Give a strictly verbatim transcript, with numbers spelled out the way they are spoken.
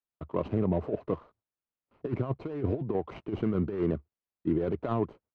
Ik was helemaal vochtig. Ik had twee hotdogs tussen mijn benen. Die werden koud.